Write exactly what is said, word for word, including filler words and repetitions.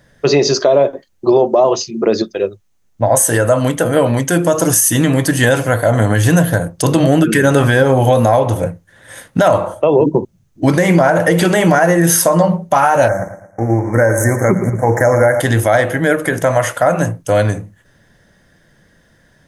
Tipo assim, esses caras global, assim, do Brasil, tá ligado? Nossa, ia dar muita, meu, muito patrocínio, muito dinheiro pra cá, meu. Imagina, cara. Todo mundo querendo ver o Ronaldo, velho. Não, Tá louco. o Neymar, é que o Neymar ele só não para o Brasil pra em qualquer lugar que ele vai. Primeiro porque ele tá machucado, né? Então ele